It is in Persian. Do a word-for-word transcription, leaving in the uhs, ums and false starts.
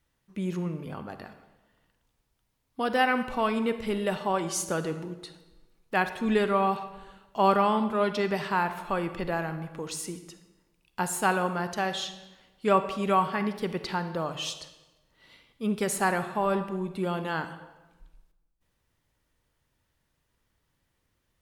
بیرون می آمدم. مادرم پایین پله ها ایستاده بود. در طول راه آرام راجع به حرف های پدرم می پرسید. از سلامتش یا پیراهنی که به تن داشت. این که سر حال بود یا نه.